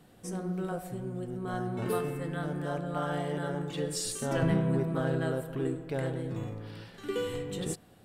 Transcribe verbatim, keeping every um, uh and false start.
I'm bluffing with my muffin, I'm not lying, I'm just stunning with my love glue gunning. Just